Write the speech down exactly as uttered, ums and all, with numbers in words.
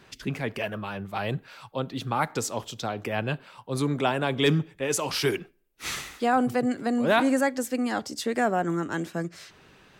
Ich trinke halt gerne mal einen Wein und ich mag das auch total gerne. Und so ein kleiner Glimm, der ist auch schön. Ja, und wenn, wenn wie gesagt, deswegen ja auch die Triggerwarnung am Anfang.